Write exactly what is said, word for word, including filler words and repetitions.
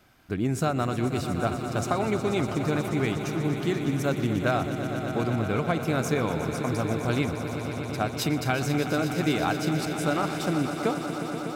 인사 나눠주고 계십니다. 자, 사공육구 님 김태현의 프리웨이 출근길 인사드립니다. 모든 분들 화이팅 하세요. 삼사공팔 님 자칭 잘생겼다는 테디 아침 식사나 하셨습니까?